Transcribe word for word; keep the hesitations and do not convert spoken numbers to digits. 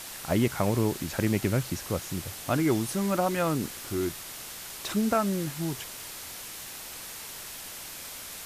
아예 강호로 자리매김할 수 있을 것 같습니다. 만약에 우승을 하면 그 창단 후